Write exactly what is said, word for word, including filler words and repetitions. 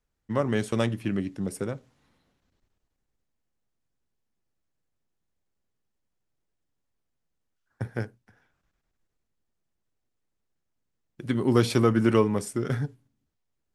Var mı? En son hangi filme gittin mesela? Değil mi? Ulaşılabilir olması.